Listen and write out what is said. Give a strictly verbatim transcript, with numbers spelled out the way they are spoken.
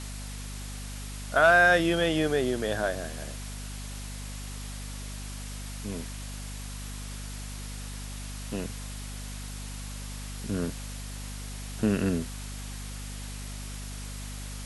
ああ、有名、有名、有名。はいはいはい。うん。うん。うん。うんうん。